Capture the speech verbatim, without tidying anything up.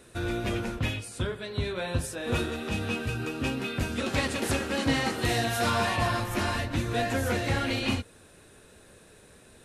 Surfing U S A. You'll catch him surfing at Inside, outside, Ventura County.